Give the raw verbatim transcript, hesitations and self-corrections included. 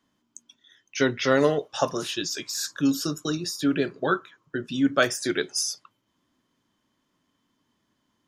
The journal publishes exclusively student work reviewed by students.